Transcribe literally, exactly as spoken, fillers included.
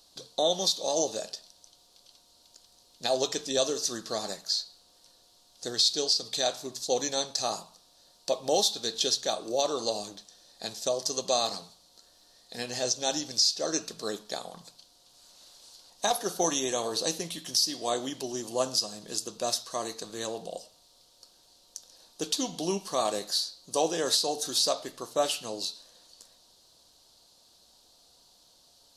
Almost all of it. Now look at the other three products. There is still some cat food floating on top, but most of it just got waterlogged and fell to the bottom, and it has not even started to break down. After forty-eight hours, I think you can see why we believe Lenzyme is the best product available. The two blue products, though they are sold through septic professionals,